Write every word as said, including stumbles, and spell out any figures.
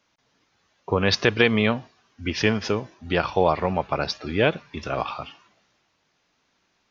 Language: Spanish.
Con este premio, Vicenzo viajó a Roma para estudiar y trabajar.